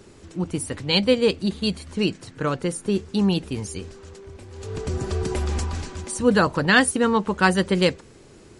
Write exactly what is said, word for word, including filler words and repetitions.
Utisak nedelje i hit tweet, protesti i mitinzi. Svuda oko nas imamo pokazatelje